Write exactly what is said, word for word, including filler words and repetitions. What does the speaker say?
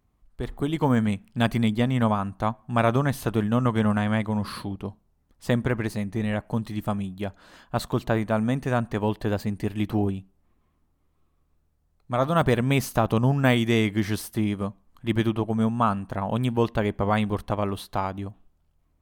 Per quelli come me, nati negli anni novanta, Maradona è stato il nonno che non hai mai conosciuto, sempre presente nei racconti di famiglia, ascoltati talmente tante volte da sentirli tuoi. Maradona per me è stato non hai idee che c'è Steve, ripetuto come un mantra ogni volta che papà mi portava allo stadio.